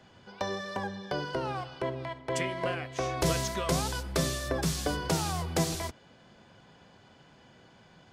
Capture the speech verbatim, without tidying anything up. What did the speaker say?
Team match, let's go.